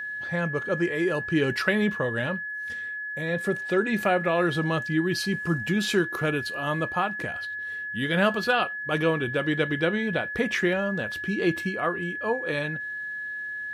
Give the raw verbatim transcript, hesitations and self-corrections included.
handbook of the A L P O training program. And for thirty-five dollars a month, you receive producer credits on the podcast. You can help us out by going to w w w dot patreon, that's P A T R E O N,